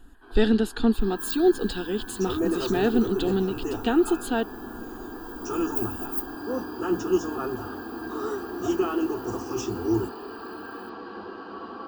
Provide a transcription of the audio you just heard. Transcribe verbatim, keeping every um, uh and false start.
Während des Konfirmationsunterrichts machten sich Melvin und Dominik die ganze Zeit